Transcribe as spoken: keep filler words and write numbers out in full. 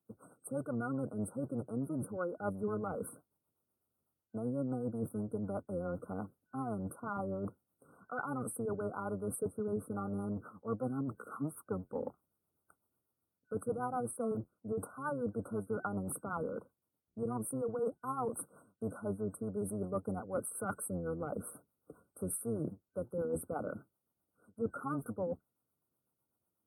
Take a moment and take an inventory of your life. Now you may be thinking, but Erica, I am tired, or I don't see a way out of this situation I'm in, or but I'm comfortable. But to that I say, you're tired because you're uninspired. You don't see a way out because you're too busy looking at what sucks in your life to see that there is better. You're comfortable